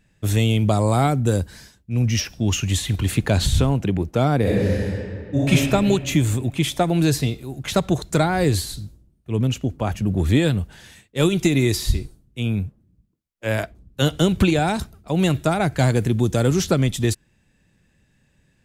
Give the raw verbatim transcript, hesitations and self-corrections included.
vem embalada num discurso de simplificação tributária, o que está motivando, o que está, vamos dizer assim, o que está por trás, pelo menos por parte do governo, é o interesse em é, ampliar, aumentar a carga tributária justamente desse